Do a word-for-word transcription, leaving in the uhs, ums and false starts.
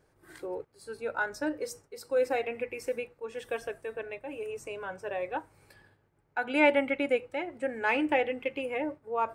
तो this is your answer. इस इसको इस आइडेंटिटी से भी कोशिश कर सकते हो करने का, यही सेम आंसर आएगा। अगली आइडेंटिटी देखते हैं। जो नाइन्थ आइडेंटिटी है वो आप